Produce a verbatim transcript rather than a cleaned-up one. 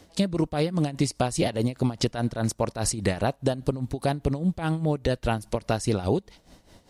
berupaya mengantisipasi adanya kemacetan transportasi darat dan penumpukan penumpang moda transportasi laut